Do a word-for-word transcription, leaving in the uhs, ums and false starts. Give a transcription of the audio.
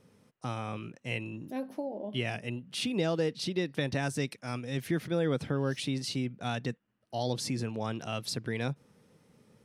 Um, and oh, cool. Yeah, and she nailed it. She did fantastic. Um, if you're familiar with her work, she she uh, did all of season one of Sabrina.